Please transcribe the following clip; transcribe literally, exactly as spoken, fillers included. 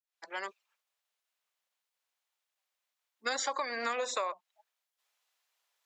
parlano. Non so come, non lo so.